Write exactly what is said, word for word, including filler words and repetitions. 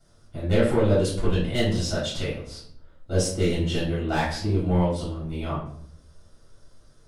And therefore let us put an end to such tales, lest they engender laxity of morals among the young.